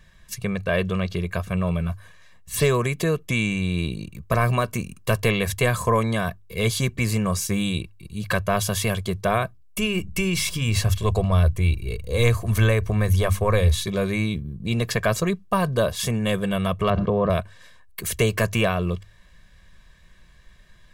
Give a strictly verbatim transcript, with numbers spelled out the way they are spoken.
και με τα έντονα καιρικά φαινόμενα. Θεωρείτε ότι πράγματι τα τελευταία χρόνια έχει επιδεινωθεί η κατάσταση αρκετά? Τι, τι ισχύει σε αυτό το κομμάτι? Έχουν, βλέπουμε διαφορές? Δηλαδή είναι ξεκάθαρο ή πάντα συνέβαιναν, απλά τώρα φταίει κάτι άλλο?